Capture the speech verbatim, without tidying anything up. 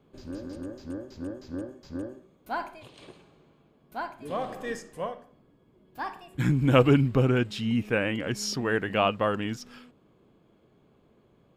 Fuck this, fuck. Nubbin but a G thing, I swear to God, Barmies.